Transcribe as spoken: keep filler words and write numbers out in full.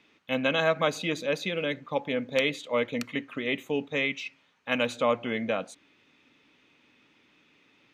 And then I have my C S S here that I can copy and paste, or I can click Create Full Page, and I start doing that.